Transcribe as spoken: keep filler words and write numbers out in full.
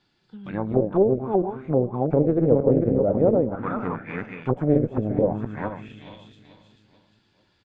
만약 뭐 뭐 뭐 경제적인 여건이 된다면 보충해 주시는 거